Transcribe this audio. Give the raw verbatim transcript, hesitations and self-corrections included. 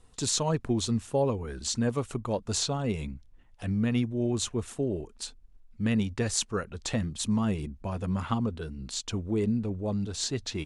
Disciples and followers never forgot the saying, and many wars were fought, many desperate attempts made by the Mohammedans to win the Wonder City.